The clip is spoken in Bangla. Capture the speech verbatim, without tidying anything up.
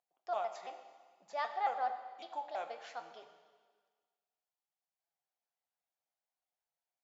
তো আছে জাগরণ ইকো ক্লাবের সঙ্গে।